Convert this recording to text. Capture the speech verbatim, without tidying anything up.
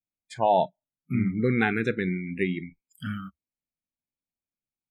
ชอบอืมรุ่นนั้นน่าจะเป็น Dream อ่า